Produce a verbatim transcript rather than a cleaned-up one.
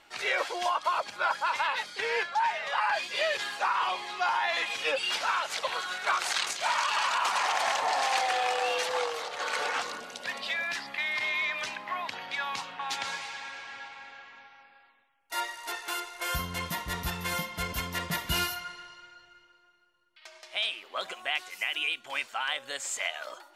You woman! I love you so much! The Jews came and broke your heart. Hey, welcome back to ninety-eight point five The Cell.